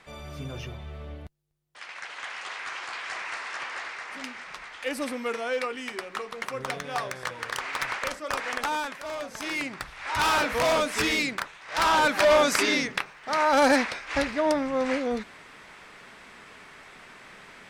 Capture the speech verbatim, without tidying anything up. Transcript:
sino yo. Eso es un verdadero líder, loco, un fuerte aplauso. Eso es lo que necesitamos. Alfonsín, Alfonsín, Alfonsín. Ay, ay, cómo...